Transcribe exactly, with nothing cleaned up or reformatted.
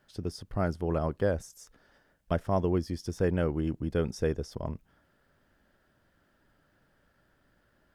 to the surprise of all our guests. My father always used to say, no, we, we don't say this one.